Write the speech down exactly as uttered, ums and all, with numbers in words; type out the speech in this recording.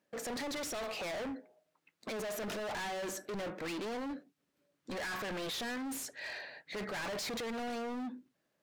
sometimes your self-care is as simple as, you know, breathing, your affirmations, your gratitude journaling,